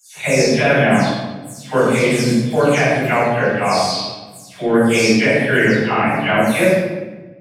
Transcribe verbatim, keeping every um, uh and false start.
pay a set amount for patients' forecasted healthcare costs for a set period of time. Now, if